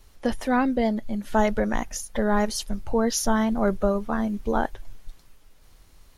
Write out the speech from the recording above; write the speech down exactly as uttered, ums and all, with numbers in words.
The thrombin in Fibromex derives from porcine or bovine blood.